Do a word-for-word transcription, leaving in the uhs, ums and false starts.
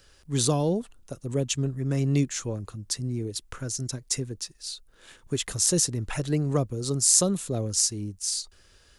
Resolved that the regiment remain neutral and continue its present activities, which consisted in peddling rubbers and sunflower seeds.